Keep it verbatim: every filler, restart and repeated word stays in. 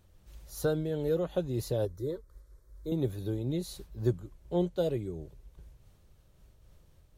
Sami iruḥ ad yesɛeddi inebduyen-is deg Ontario.